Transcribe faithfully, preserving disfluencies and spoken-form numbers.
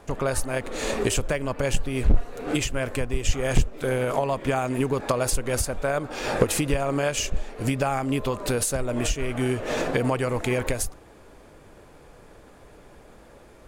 Sok lesznek, és a tegnap esti ismerkedési est alapján nyugodtan leszögezhetem, hogy figyelmes, vidám, nyitott szellemiségű magyarok érkeztek.